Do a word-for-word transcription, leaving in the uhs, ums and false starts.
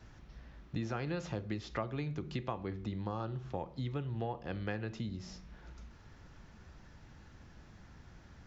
designers have been struggling to keep up with demand for even more amenities